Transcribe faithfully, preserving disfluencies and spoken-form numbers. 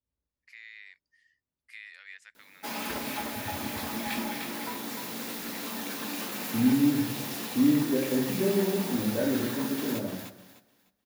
que, que había sacado una nueva canción. Sí, sí, aquí tengo un comentario, yo pensé que la,